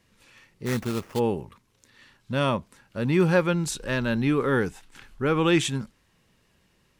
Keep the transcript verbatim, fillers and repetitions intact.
into the fold. Now, a new heavens and a new earth. Revelation